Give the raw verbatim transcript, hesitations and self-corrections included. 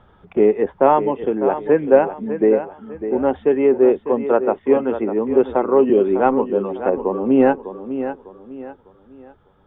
que estábamos en la senda de una serie de contrataciones y de un desarrollo, digamos, de nuestra economía